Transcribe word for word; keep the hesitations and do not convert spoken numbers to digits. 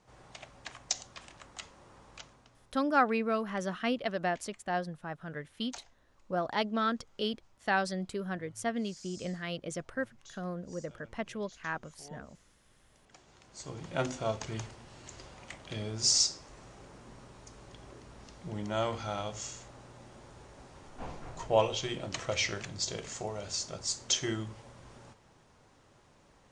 Tongariro has a height of about six thousand five hundred feet, while Egmont, eight thousand two hundred seventy feet in height, is a perfect cone with a perpetual cap of snow. So the enthalpy is, we now have quality and pressure in state four S. That's two